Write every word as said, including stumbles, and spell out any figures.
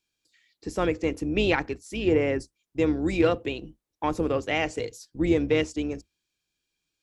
to some extent, to me, I could see it as them re-upping on some of those assets, reinvesting in